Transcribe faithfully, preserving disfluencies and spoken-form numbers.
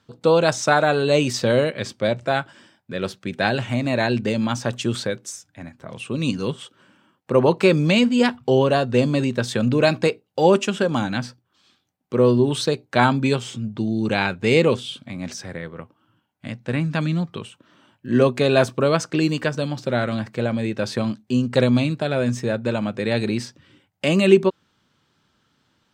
Doctora Sarah Laser, experta del Hospital General de Massachusetts en Estados Unidos, probó que media hora de meditación durante ocho semanas produce cambios duraderos en el cerebro. En treinta minutos. Lo que las pruebas clínicas demostraron es que la meditación incrementa la densidad de la materia gris en el hipocampo